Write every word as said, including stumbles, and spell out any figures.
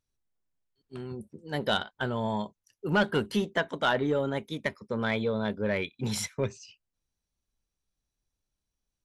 うん、なんか、あの、うまく聞いたことあるような、聞いたことないようなぐらいにしてほしい。